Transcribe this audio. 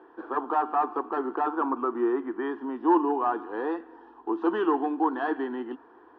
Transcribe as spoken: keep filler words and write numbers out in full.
सबका साथ सबका विकास का मतलब ये है कि देश में जो लोग आज है वो सभी लोगों को न्याय देने के लिए